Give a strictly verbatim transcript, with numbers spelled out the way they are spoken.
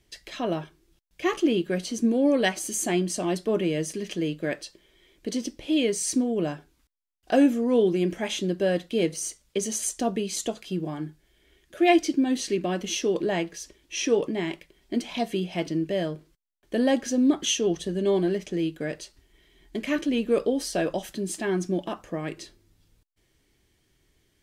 Colour. Cattle egret is more or less the same size body as little egret, but it appears smaller. Overall, the impression the bird gives is a stubby, stocky one, created mostly by the short legs, short neck and heavy head and bill. The legs are much shorter than on a little egret, and cattle egret also often stands more upright.